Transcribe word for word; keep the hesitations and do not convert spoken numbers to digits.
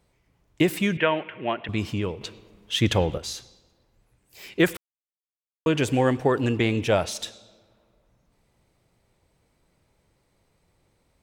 If you don't want to be healed, she told us, if privilege is more important than being just,